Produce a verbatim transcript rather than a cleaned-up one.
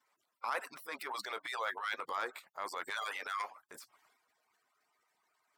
I didn't think it was going to be like riding a bike. I was like, yeah, you know, it's